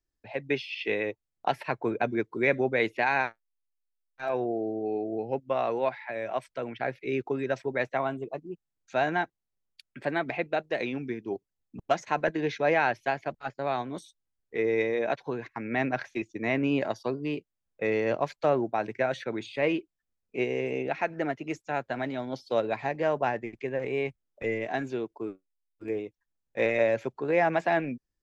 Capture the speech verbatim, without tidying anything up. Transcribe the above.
باحبش أصحى ك قبل الكلية بربع ساعة وهوبا أروح أفطر ومش عارف إيه، كل ده في ربع ساعة وأنزل أجري. فأنا فأنا باحب أبدأ اليوم بهدوء. باصحى بدري شوية على الساعة سبعة، سبعة ونص، آه، أدخل الحمام، أغسل سناني، أصلي، آه، أفطر، وبعد كده أشرب الشاي، آه، لحد ما تيجي الساعة تمانية ونص ولا حاجة، وبعد كده إيه، آه، أنزل الكلية. آه، في الكلية مثلا